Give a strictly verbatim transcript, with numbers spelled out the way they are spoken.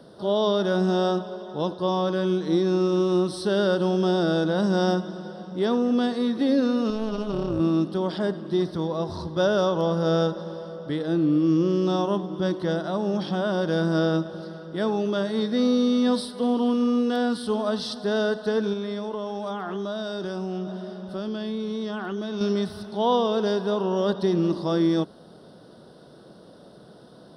قالها وقال الإنسان ما لها يومئذ تحدث أخبارها بأن ربك أوحى لها يومئذ يصدر الناس أشتاتا ليروا أعمالهم فمن يعمل مثقال ذرة خيرا